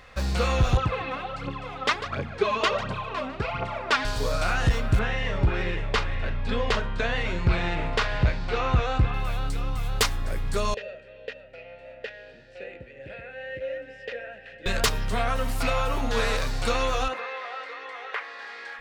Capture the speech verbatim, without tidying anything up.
I go, well I ain't playing with it, I do my thing with it. I go, I go. Take me high in the sky, let the problem float away. I go up.